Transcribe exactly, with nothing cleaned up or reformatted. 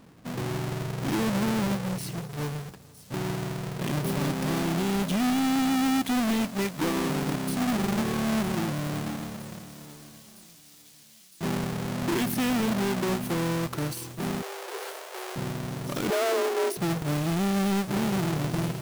Focus. I don't miss my